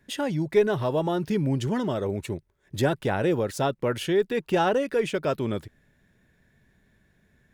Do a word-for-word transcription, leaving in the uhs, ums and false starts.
હંમેશા યુ.કે.ના હવામાનથી મૂંઝવણમાં રહું છું, જ્યાં ક્યારે વરસાદ પડશે તે ક્યારેય કહી શકાતું નથી.